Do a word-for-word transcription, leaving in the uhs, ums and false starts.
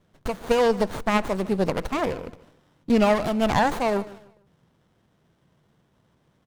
to fill the spots of the people that retired. You know, and then also